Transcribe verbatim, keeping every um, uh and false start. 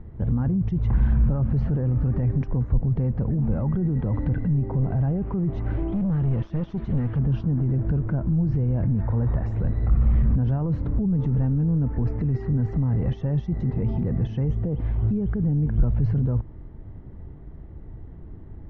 Marinčić, profesor Elektrotehničkog fakulteta u Beogradu, doktor Nikola Rajaković i Marija Šešić, nekadašnja direktorka muzeja Nikole Tesle. Nažalost, u međuvremenu napustili su nas Marija Šešić dve hiljade šeste i akademik profesor doktor